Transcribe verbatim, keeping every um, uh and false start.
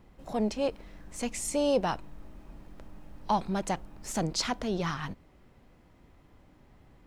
คนที่เซ็กซี่แบบออกมาจากสัญชาตญาณ